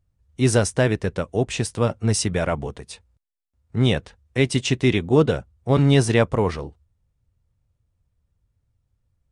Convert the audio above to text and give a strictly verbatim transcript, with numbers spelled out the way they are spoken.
и заставит это общество на себя работать. Нет, эти четыре года он не зря прожил.